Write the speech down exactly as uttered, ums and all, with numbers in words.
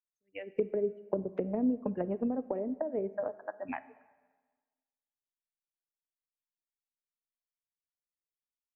Yo siempre he dicho, cuando tenga mi cumpleaños número cuarenta, de esa va a ser la temática.